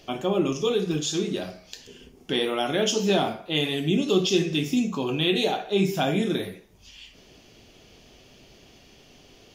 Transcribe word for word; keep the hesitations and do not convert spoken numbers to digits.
marcaban los goles del Sevilla. Pero la Real Sociedad, en el minuto ochenta y cinco, Nerea Eizaguirre